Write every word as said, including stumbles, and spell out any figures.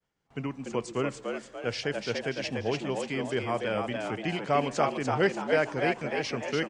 Minuten vor zwölf der Chef der städtischen Heuchelhof GmbH, der Winfried Diel, kam und sagte, in Höchberg regnet es schon fürchterlich.